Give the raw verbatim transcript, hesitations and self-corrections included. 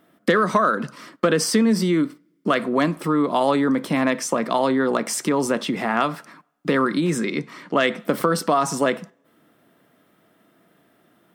they were hard. But as soon as you like went through all your mechanics, like all your like skills that you have, they were easy. Like the first boss is like,